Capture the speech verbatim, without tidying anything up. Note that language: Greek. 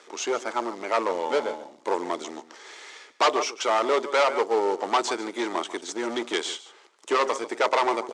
απουσία θα είχαμε μεγάλο Βέβαια. προβληματισμό. Πάντως, ξαναλέω ότι πέρα από το κομμάτι της εθνικής μας και τις δύο νίκες και όλα τα θετικά πράγματα που